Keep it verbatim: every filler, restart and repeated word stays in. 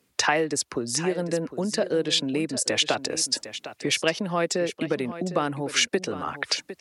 Teil des pulsierenden, unterirdischen Lebens der Stadt ist. Wir sprechen heute über den U-Bahnhof Spittelmarkt.